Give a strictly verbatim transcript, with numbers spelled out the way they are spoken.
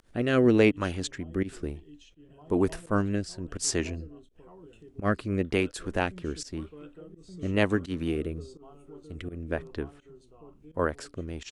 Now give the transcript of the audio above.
I now relate my history briefly, but with firmness and precision, marking the dates with accuracy, and never deviating into invective or exclamation.